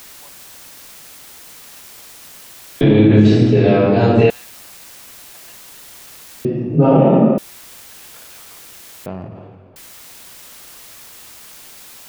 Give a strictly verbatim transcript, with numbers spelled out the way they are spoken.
Le, le film qui a regardé. Non.